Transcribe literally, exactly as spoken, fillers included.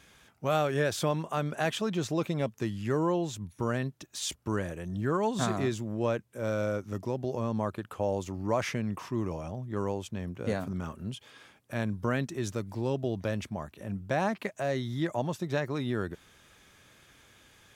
Wow, yeah. So I'm I'm actually just looking up the Urals Brent spread, and Urals uh-huh. is what uh, the global oil market calls Russian crude oil. Urals named uh, yeah. for the mountains, and Brent is the global benchmark. And back a year, almost exactly a year ago,